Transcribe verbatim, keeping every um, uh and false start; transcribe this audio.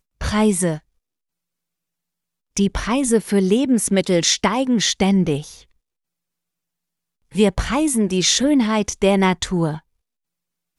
Preise. Die Preise für Lebensmittel steigen ständig. Wir preisen die Schönheit der Natur.